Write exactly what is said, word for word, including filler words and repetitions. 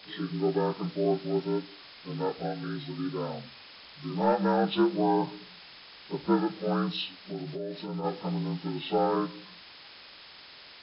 So you can go back and forth with it, and that pump needs to be down. Do not mount it where the pivot points, where the bolts end up coming into the side.